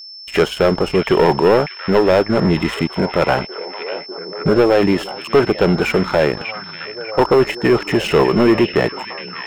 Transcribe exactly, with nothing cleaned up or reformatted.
Сейчас сам посмотрю. Ого, ну ладно, мне действительно пора. Ну давай, Лис, сколько там до Шанхая? Около четырех часов, ну или пять.